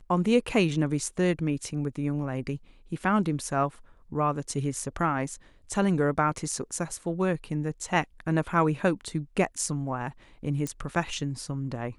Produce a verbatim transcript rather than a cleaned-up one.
On the occasion of his third meeting with the young lady, he found himself, rather to his surprise, telling her about his successful work in the tech and of how he hoped to get somewhere in his profession someday.